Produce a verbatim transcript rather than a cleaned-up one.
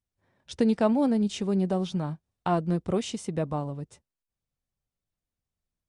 что никому она ничего не должна, а одной проще себя баловать.